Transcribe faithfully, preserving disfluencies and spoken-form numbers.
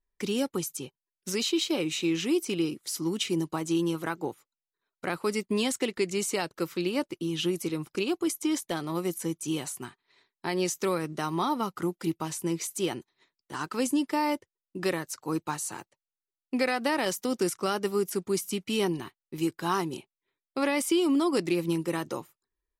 крепости, защищающие жителей в случае нападения врагов. Проходит несколько десятков лет, и жителям в крепости становится тесно. Они строят дома вокруг крепостных стен. Так возникает городской посад. Города растут и складываются постепенно, веками. В России много древних городов.